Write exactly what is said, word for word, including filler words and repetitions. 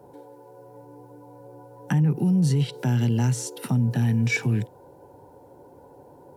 eine unsichtbare Last von deinen Schultern.